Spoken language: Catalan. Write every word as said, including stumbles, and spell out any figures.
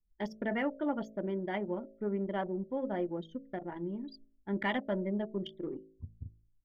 Es preveu que l'abastament d'aigua provindrà d'un pou d'aigües subterrànies encara pendent de construir.